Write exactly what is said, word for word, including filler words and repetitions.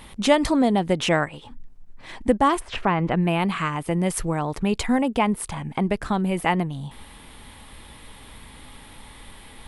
Gentlemen of the jury, the best friend a man has in this world may turn against him and become his enemy.